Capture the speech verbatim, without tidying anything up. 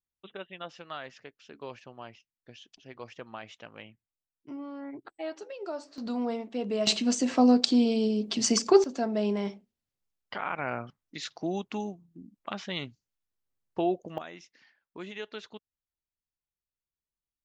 Músicas assim, nacionais, o que é que você gosta mais? Que Você gosta mais também? Hum, eu também gosto de um M P B. Acho que você falou que, que você escuta também, né? Cara, escuto, assim, pouco, mas hoje em dia eu tô escutando